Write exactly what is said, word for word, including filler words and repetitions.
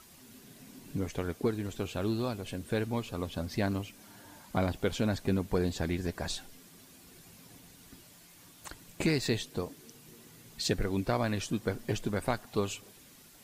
Nuestro recuerdo y nuestro saludo a los enfermos, a los ancianos, a las personas que no pueden salir de casa. ¿Qué es esto?, se preguntaban estupefactos